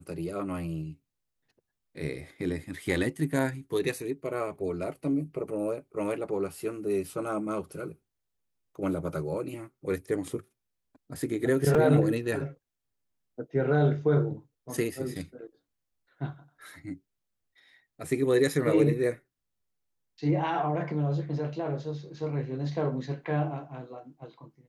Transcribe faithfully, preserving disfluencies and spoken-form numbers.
alcantarillado, no hay eh, ele- energía eléctrica y podría servir para poblar también, para promover, promover la población de zonas más australes, como en la Patagonia o el extremo sur. Así que creo que sería una buena idea. La Tierra del Fuego. Sí, sí, sí. Así que podría ser una buena Eh, idea. sí, ah, ahora que me lo hace pensar, claro, esas, esas regiones, claro, muy cerca a- a la- al continente